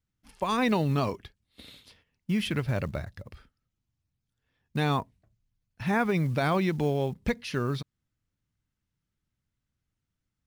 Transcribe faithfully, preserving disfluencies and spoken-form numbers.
final note, you should have had a backup. Now, having valuable pictures